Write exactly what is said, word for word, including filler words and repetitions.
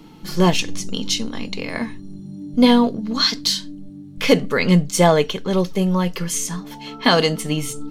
Pleasure to meet you, my dear. Now, what could bring a delicate little thing like yourself out into these